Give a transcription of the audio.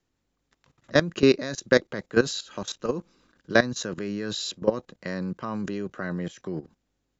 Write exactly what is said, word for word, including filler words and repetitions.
M K S Backpackers Hostel Land Surveyors Board and Palm View Primary School